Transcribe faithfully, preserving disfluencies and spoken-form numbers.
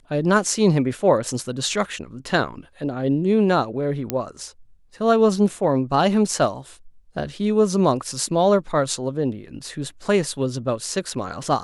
I had not seen him before since the destruction of the town, and I knew not where he was, till I was informed by himself that he was amongst a smaller parcel of Indians, whose place was about six miles off.